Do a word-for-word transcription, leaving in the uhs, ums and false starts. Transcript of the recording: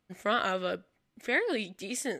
in front of a fairly decent